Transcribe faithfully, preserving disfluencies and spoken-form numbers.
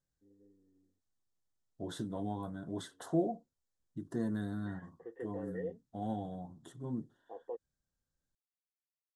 오십 넘어가면 오십 초? 이때는 그렇게 좀, 빨리? 어, 지금